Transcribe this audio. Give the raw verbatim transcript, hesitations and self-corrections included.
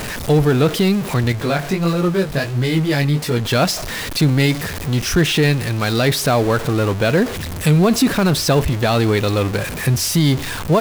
overlooking or neglecting a little bit that maybe I need to adjust to make nutrition and my lifestyle work a little better. And once you kind of self-evaluate a little bit and see what